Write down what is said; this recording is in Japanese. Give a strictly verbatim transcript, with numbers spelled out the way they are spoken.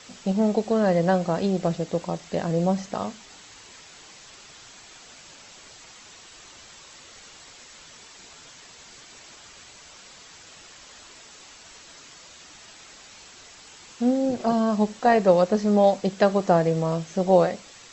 日本国内でなんかいい場所とかってありました？うん、ああ、北海道、私も行ったことあります。すごい。